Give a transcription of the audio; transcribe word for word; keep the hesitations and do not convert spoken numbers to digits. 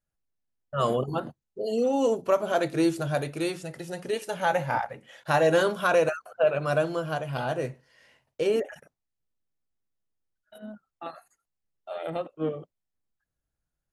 Não, mas tem o próprio Hare Krishna, Hare Krishna, Krishna Krishna, Hare Hare. Hare Ram, Hare Ram, Hare Rama, Hare Hare. E... Ah, arrasou.